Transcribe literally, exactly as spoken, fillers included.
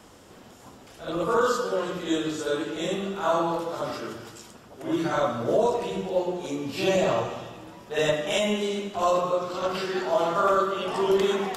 And the first point is that in our country, we have more people in jail than any other country on earth, including